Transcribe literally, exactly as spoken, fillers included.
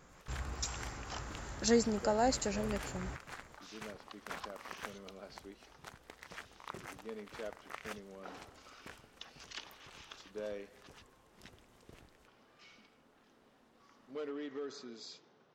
Жизнь Николая с чужим лицом. I'm going to read verses